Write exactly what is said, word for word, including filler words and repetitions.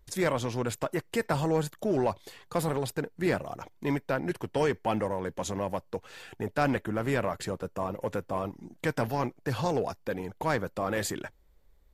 vierasosuudesta ja ketä haluaisit kuulla Kasarilasten vieraana. Nimittäin nyt kun toi Pandoran-lipas on avattu, niin tänne kyllä vieraaksi otetaan, otetaan ketä vaan te haluatte, niin kaivetaan esille.